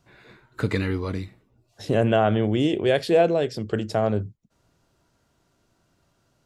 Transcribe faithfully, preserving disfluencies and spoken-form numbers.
cooking everybody. Yeah, no, I mean we we actually had like some pretty talented